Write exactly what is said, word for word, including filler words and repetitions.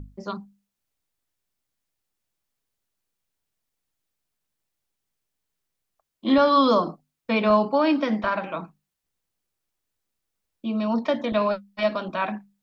Eso. Lo dudo, pero puedo intentarlo. Si me gusta, te lo voy a contar.